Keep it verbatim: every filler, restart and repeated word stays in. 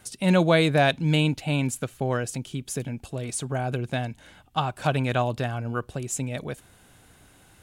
in a way that maintains the forest and keeps it in place rather than uh, cutting it all down and replacing it with